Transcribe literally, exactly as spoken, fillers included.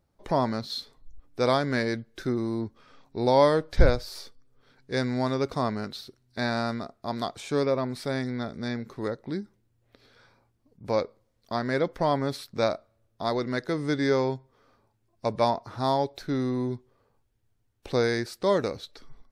promise that I made to Lar Tess in one of the comments, and I'm not sure that I'm saying that name correctly, but I made a promise that I would make a video about how to play Stardust.